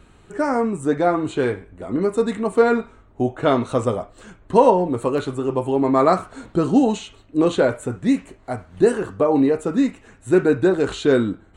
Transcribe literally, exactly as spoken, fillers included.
קם זה גם שגם אם הצדיק נופל, הוא קם חזרה. פה מפרש את זה רב אברהם המלאך, פירוש לא שהצדיק, הדרך בה הוא נהיה צדיק, זה בדרך של